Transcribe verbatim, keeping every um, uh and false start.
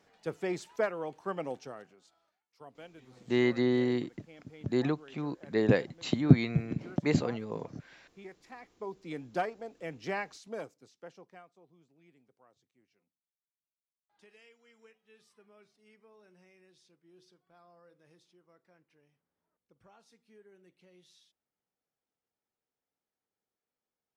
to face federal criminal charges. Trump ended they they they look you they like cheat you in based on your. He attacked both the indictment and Jack Smith, the special counsel who's leading the prosecution. Today we witnessed the most evil and heinous abuse of power in the history of our country. The prosecutor in the case